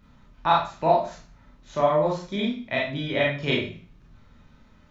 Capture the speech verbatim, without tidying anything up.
Artbox Swarovski and D M K